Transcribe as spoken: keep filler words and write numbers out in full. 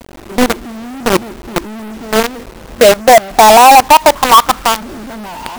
เดี๋ยวเดี๋ยวบ่นแต่แล้วก็ไปทะเลาะกับแฟนอีกหมอ